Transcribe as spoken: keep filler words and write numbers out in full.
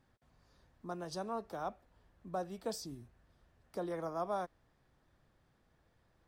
Manejant el cap, va dir que sí, que li agradava